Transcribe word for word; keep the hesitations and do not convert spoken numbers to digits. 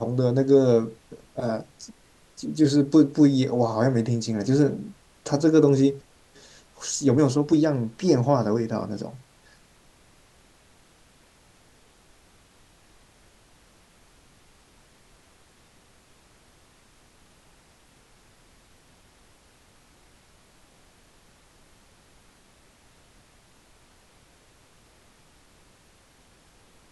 同的那个呃，就就是不不一，我好像没听清了，就是它这个东西有没有说不一样变化的味道那种？